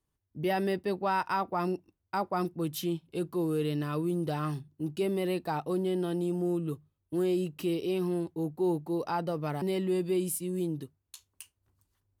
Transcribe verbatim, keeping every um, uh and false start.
bịa mepekwa akwa mkpuchi ekowere na windo ahụ, nke mere ka onye nọ n'ime ụlọ nwee ike ịhụ okooko adọbara n'elu ebe isi windo.